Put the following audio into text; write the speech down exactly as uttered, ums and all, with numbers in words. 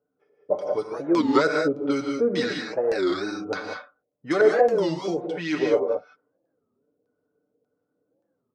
Parfois trop date de deux mille treize. Yolanda nous poursuivre